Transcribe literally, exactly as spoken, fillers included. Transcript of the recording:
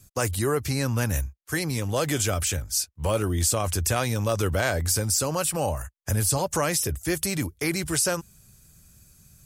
like European linen, premium luggage options, buttery soft Italian leather bags, and so much more. And it's all priced at fifty to eighty percent.